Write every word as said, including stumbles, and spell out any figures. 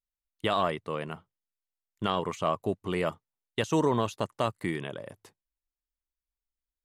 Ja aitoina. Nauru saa kuplia ja suru nostattaa kyyneleet.